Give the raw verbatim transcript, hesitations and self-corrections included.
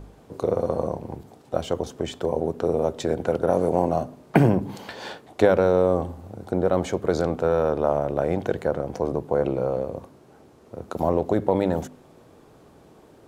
că, așa cum spui și tu, au avut accidentări grave. Una, chiar când eram și eu prezentă la, la Inter, chiar am fost după el, că m-a înlocuit pe mine.